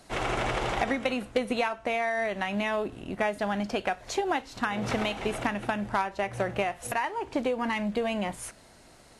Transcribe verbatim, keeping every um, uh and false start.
Everybody's busy out there, and I know you guys don't want to take up too much time to make these kind of fun projects or gifts. What I like to do when I'm doing a